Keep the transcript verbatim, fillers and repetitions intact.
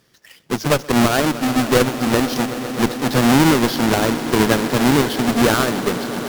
Mit sowas gemeint, wie werden die Menschen mit unternehmerischen Leitbildern, unternehmerischen Idealen identifiziert.